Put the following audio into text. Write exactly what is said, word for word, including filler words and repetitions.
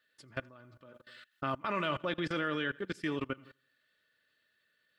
some headlines. But um, I don't know. Like we said earlier, good to see a little bit